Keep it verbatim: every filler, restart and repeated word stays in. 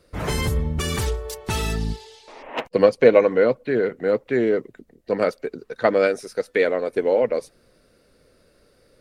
De här spelarna möter ju, möter ju de här sp- kanadensiska spelarna till vardags.